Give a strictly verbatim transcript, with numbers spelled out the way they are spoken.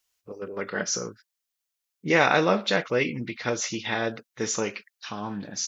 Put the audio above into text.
a little aggressive. Yeah, I love Jack Layton because he had this like calmness